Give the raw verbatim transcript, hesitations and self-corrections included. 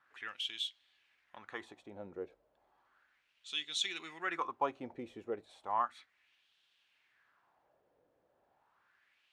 clearances on the K sixteen hundred. So you can see that we've already got the biking pieces ready to start.